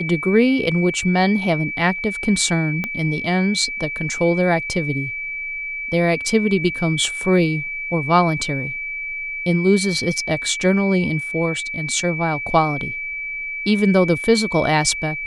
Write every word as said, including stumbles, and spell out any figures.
the degree in which men have an active concern in the ends that control their activity, their activity becomes free or voluntary and loses its externally enforced and servile quality, even though the physical aspect